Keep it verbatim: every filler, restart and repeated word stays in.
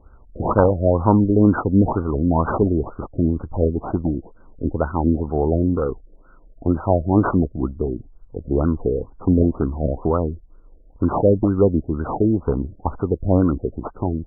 Alhamdulillah submissive Marshall things to pay the tribute into the hands of Orlando, and how handsome it would be of the Emperor to meet him halfway, and so be ready to receive him after the payment of his tongue.